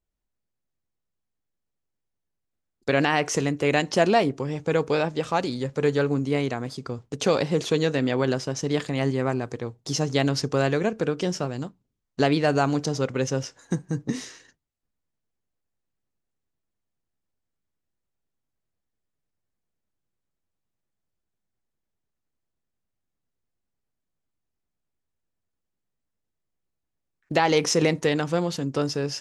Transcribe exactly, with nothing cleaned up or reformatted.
Pero nada, excelente, gran charla y pues espero puedas viajar y yo espero yo algún día ir a México. De hecho, es el sueño de mi abuela, o sea, sería genial llevarla, pero quizás ya no se pueda lograr, pero quién sabe, ¿no? La vida da muchas sorpresas. Dale, excelente, nos vemos entonces.